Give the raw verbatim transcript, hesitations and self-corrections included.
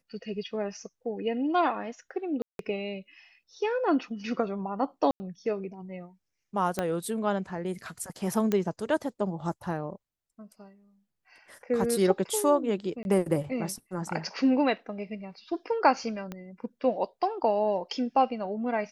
것도 되게 좋아했었고, 옛날 아이스크림도 되게 희한한 종류가 좀 많았던 기억이 나네요. 맞아. 요즘과는 달리 각자 개성들이 다 뚜렷했던 것 같아요. 맞아요. 그 같이 이렇게 추억 소풍, 얘기, 네, 네네, 네. 말씀하세요. 아주 궁금했던 게 그냥 소풍 가시면은 보통 어떤 거, 김밥이나 오므라이스